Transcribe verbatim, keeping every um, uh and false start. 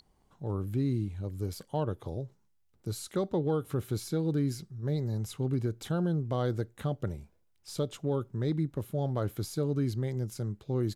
or V, of this article, the scope of work for facilities maintenance will be determined by the company. Such work may be performed by facilities maintenance employees